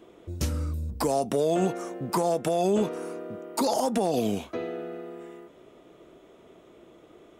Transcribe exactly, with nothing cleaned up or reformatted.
Gobble, gobble, gobble.